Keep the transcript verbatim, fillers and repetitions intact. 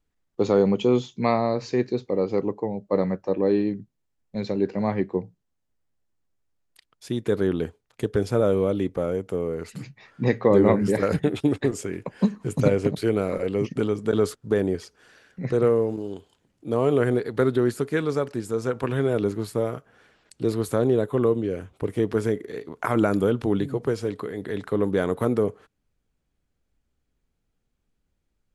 Pues había muchos más sitios para hacerlo como para meterlo ahí en Salitre Mágico. Sí, terrible. ¿Qué pensará Dua Lipa de todo esto? De Yo creo que Colombia. está, sí, está decepcionada de los, de los, de los venues. Pero mm, no, en lo gene- pero yo he visto que los artistas eh, por lo general les gusta, les gusta venir a Colombia, porque pues eh, eh, hablando del público, pues el, co- el colombiano cuando